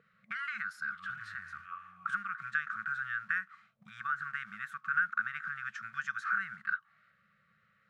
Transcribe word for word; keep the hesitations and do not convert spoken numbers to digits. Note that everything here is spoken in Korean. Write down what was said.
일, 이였어요. 전체에서. 그 정도로 굉장히 강타전이었는데 이 번 상대인 미네소타는 아메리칸 리그 중부지구 사 위입니다.